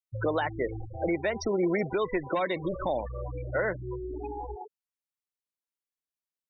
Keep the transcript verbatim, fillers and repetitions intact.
Galactus, and eventually rebuilt his guardian he called Earth.